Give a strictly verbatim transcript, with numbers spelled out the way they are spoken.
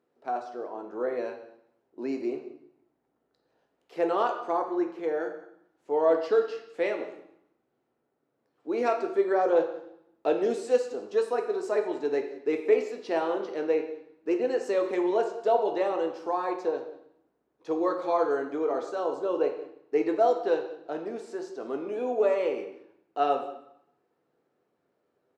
Pastor Andrea leaving, cannot properly care for our church family. We have to figure out a, a new system, just like the disciples did. They, they faced the challenge, and they, they didn't say, okay, well, let's double down and try to, to work harder and do it ourselves. No, they, they developed a, a new system, a new way of